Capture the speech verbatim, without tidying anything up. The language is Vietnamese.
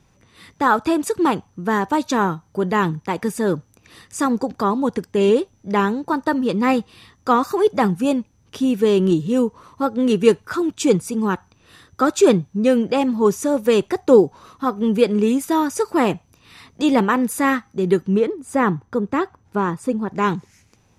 tạo thêm sức mạnh và vai trò của Đảng tại cơ sở. Song cũng có một thực tế đáng quan tâm hiện nay, có không ít đảng viên khi về nghỉ hưu hoặc nghỉ việc không chuyển sinh hoạt. Có chuyển nhưng đem hồ sơ về cất tủ hoặc viện lý do sức khỏe. Đi làm ăn xa để được miễn giảm công tác và sinh hoạt Đảng.